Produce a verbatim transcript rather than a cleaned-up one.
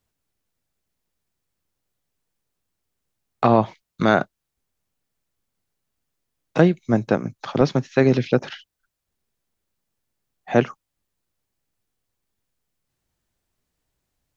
اه. ما طيب، ما انت ما انت خلاص ما تتجه لفلاتر. حلو.